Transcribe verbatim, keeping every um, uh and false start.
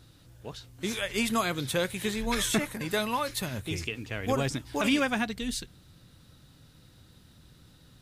What? He, he's not having turkey because he wants chicken. He don't like turkey. He's getting carried what, away, isn't it? Have you, you ever had a goose?